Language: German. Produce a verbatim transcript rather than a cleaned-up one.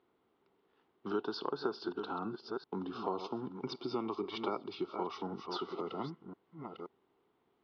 Wird das Äußerste getan, um die Forschung, insbesondere die staatliche Forschung, zu fördern?